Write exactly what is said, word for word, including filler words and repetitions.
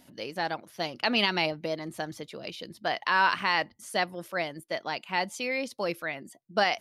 these, I don't think. I mean, I may have been in some situations, but I had several friends that like had serious boyfriends, but